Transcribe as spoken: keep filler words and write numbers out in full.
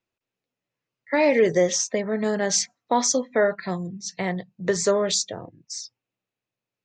Prior to this they were known as fossil fir cones and bezoar stones.